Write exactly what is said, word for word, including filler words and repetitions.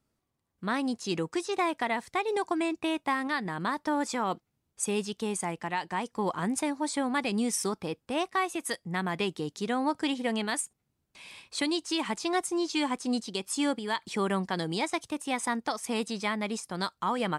毎日ろくじ台からふたりのコメンテーターが生登場。政治経済から外交安全保障までニュースを徹底解説、生で激論を繰り広げます。初日はちがつにじゅうはちにち月曜日は評論家の宮崎哲也さんと政治ジャーナリストの青山